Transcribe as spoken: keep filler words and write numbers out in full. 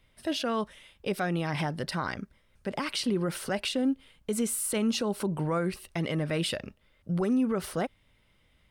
beneficial if only I had the time. But actually, reflection is essential for growth and innovation. When you reflect,